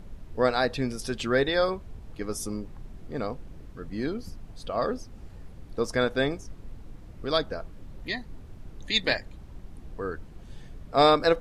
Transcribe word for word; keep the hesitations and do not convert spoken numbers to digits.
We're on iTunes and Stitcher Radio. Give us some, you know, reviews, stars, those kind of things. We like that. Yeah. Feedback. Word. Um, and of